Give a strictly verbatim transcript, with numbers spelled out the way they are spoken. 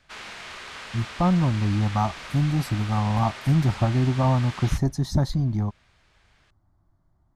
一般論で言えば、援助する側は援助される側の屈折した心理を